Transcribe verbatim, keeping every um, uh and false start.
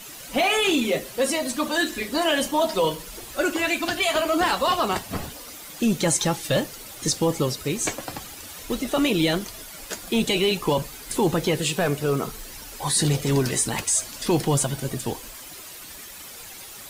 Hej! Jag ser att du ska på utflykt nu när det är sportlov. Och då kan jag rekommendera dem de här varorna. Icas kaffe till sportlovspris. Och till familjen, Ica grillkorv, två paket för tjugofem kronor. Och så lite Olvi snacks, två påsar för trettiotvå.